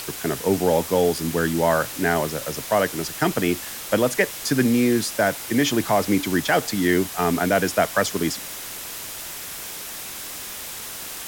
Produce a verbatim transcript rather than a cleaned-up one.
kind of overall goals and where you are now as a, as a product and as a company. But let's get to the news that initially caused me to reach out to you, um, and that is that press release.